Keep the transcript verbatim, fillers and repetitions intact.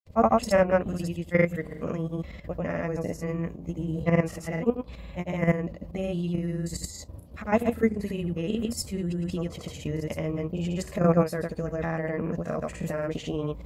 Obviously, I'm not using these very frequently when I was in the N M S setting, and they use high-frequency waves to heal tissues, and you just kind of go in a circular pattern with the ultrasound machine.